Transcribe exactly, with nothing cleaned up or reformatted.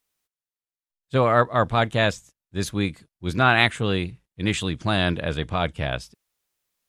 So our, our podcast this week was not actually initially planned as a podcast.